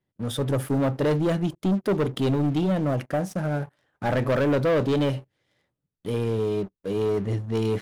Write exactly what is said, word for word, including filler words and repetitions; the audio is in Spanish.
nosotros fuimos tres días distintos porque en un día no alcanzas a, a recorrerlo todo. Tienes eh, eh, desde